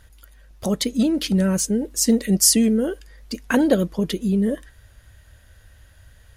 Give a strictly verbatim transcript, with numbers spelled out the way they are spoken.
Proteinkinasen sind Enzyme, die andere Proteine